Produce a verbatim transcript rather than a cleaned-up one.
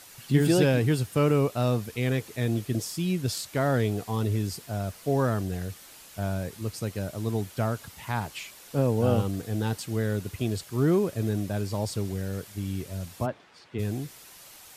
Here's like uh, here's a photo of Anik, and you can see the scarring on his uh, forearm there. Uh, it looks like a, a little dark patch. Oh, wow. Um, and that's where the penis grew, and then that is also where the uh, butt skin